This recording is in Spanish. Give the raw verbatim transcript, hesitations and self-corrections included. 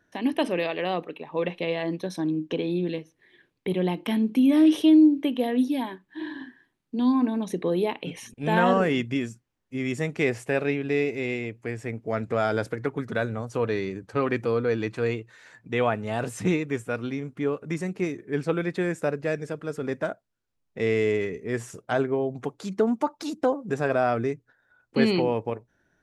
O sea, no está sobrevalorado porque las obras que hay adentro son increíbles, pero la cantidad de gente que había, no, no, no se podía No, estar. y, dis- y dicen que es terrible, eh, pues en cuanto al aspecto cultural, ¿no? Sobre, sobre todo lo del hecho de, de bañarse, de estar limpio. Dicen que el solo el hecho de estar ya en esa plazoleta eh, es algo un poquito, un poquito desagradable, pues Mm, por, por,